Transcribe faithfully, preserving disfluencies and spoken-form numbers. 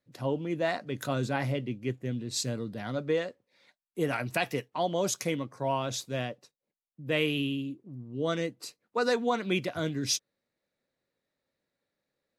told me that because I had to get them to settle down a bit. It, in fact, it almost came across that they wanted, well, they wanted me to understand.